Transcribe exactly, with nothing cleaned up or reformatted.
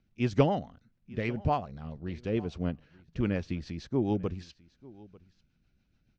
is gone. He's David gone. Pollack. Now, Reese Davis went to an S E C school, but he's